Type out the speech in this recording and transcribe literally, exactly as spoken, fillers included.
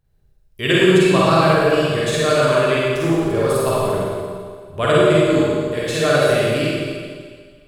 ఇడుగుంజి మహాగణపతి యక్షగాన మండలి ట్రూప్ వ్యవస్థాపకుడు, బడగుతిట్టు యక్షగాన శైలికి